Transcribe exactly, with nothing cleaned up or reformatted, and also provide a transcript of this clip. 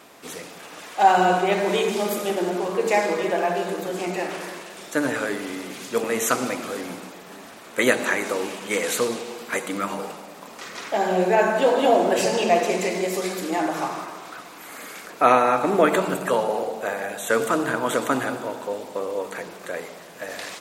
呃，也鼓勵弟兄姊妹們能夠更加努力地來為主做見證。真係去用你生命去俾人睇到耶穌係點樣好。呃，讓用用我們的生命來見證耶穌是怎麼樣的好。啊，咁我哋今日個誒想分享，我想分享個個個題目就係、是、誒、呃、